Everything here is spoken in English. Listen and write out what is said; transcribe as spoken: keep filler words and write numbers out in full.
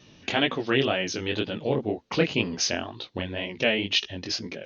Mechanical relays emitted an audible clicking sound when they engaged and disengaged.